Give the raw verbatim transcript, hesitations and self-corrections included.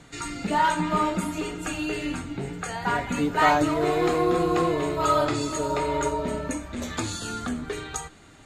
Gambong siji tadi banyu